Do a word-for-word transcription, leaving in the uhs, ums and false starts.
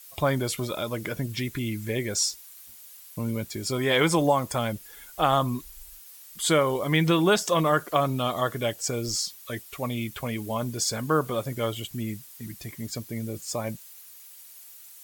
playing this was uh, like I think G P Vegas when we went to. So yeah, it was a long time. Um, so I mean, the list on Arc on uh, Archidect says like twenty twenty-one December, but I think that was just me maybe taking something in the side